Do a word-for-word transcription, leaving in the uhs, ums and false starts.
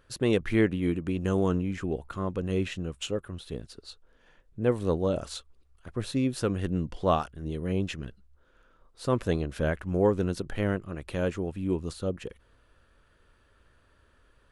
This may appear to you to be no unusual combination of circumstances. Nevertheless, I perceive some hidden plot in the arrangement. Something, in fact, more than is apparent on a casual view of the subject.